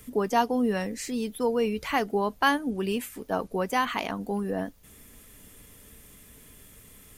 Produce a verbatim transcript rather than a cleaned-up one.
国家公园是一座位于泰国班武里府的国家海洋公园。